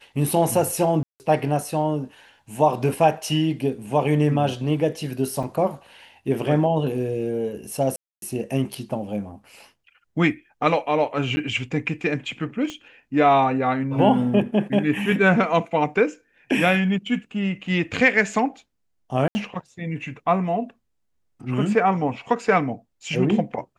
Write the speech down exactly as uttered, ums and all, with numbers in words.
Une sensation de stagnation, voire de fatigue, voire une image négative de son corps. Et Ouais. vraiment, euh, ça, c'est inquiétant, vraiment. Oui, alors, alors je, je vais t'inquiéter un petit peu plus. Il y a, il y a Ah bon? une, une étude, en parenthèse, il y a une étude qui, qui est très récente. Ah ouais? Je crois que c'est une étude allemande. Je crois que c'est Mhm. allemand. Je crois que c'est allemand, si je Eh ne me oui? trompe pas.